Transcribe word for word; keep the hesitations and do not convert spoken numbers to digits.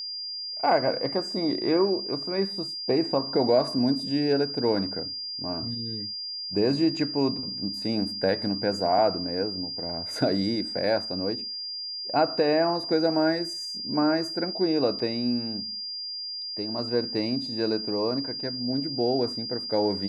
Ah, cara, é que assim, eu, eu sou meio suspeito, só porque eu gosto muito de eletrônica, né? Hum, Desde, tipo, sim, uns techno pesado mesmo, pra sair, festa, à noite, até umas coisas mais, mais tranquilas. Tem, tem umas vertentes de eletrônica que é muito de boa, assim, pra ficar ouvindo.